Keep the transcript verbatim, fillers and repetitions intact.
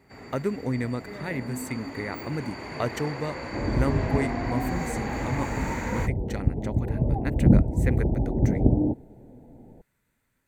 ꯑꯗꯨꯝ ꯑꯣꯏꯅꯃꯛ ꯍꯥꯏꯔꯤꯕꯁꯤꯡ ꯀꯌꯥ ꯑꯃꯗꯤ ꯑꯆꯧꯕ ꯂꯝꯀꯣꯏ ꯃꯐꯝꯁꯤꯡ ꯑꯃ ꯑꯣꯏꯅ ꯃꯇꯤꯛ ꯆꯥꯅ ꯆꯥꯎꯈꯠꯍꯟꯕ ꯅꯠꯇ꯭ꯔꯒ ꯁꯦꯝꯒꯠꯄ ꯇꯧꯗ꯭ꯔꯤ꯫